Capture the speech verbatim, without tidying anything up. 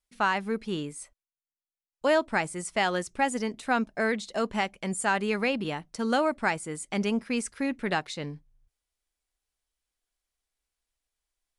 five rupees. Oil prices fell as President Trump urged OPEC and Saudi Arabia to lower prices and increase crude production.